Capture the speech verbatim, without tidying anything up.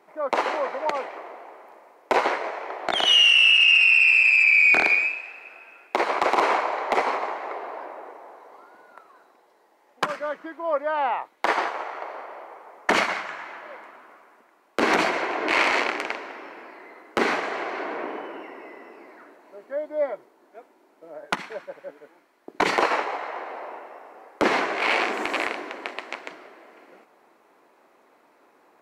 Go, come on, come on. Come on, guys, keep going, yeah. Okay, Dan? Yep. All right.